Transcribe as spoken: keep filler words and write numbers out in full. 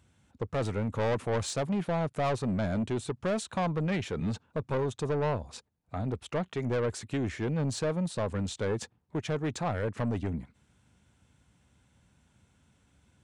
The president called for seventy-five thousand men to suppress combinations opposed to the laws and obstructing their execution in seven sovereign states which had retired from the Union.